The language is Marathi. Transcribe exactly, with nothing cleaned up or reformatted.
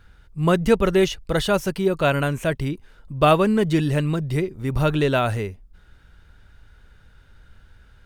मध्य प्रदेश प्रशासकीय कारणांसाठी बावन्न जिल्ह्यांमध्ये विभागलेला आहे.